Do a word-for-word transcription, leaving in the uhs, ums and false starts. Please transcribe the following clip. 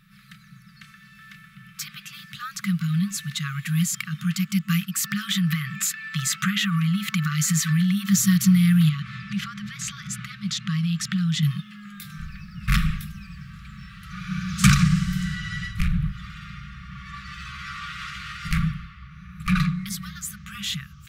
Typically, plant components which are at risk are protected by explosion vents. These pressure relief devices relieve a certain area before the vessel is damaged by the explosion. As well as the pressure,